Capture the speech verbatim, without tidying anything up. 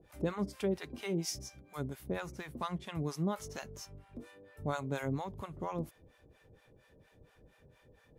Demonstrate a case where the failsafe function was not set, while the remote control of